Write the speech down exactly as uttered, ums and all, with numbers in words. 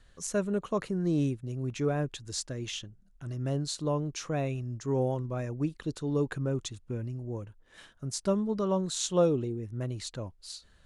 At seven o'clock in the evening we drew out of the station, an immense long train drawn by a weak little locomotive burning wood, and stumbled along slowly with many stops.